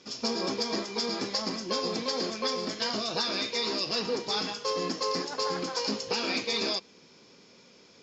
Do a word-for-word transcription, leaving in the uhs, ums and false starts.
Sabe que yo soy su pana. Sabe que yo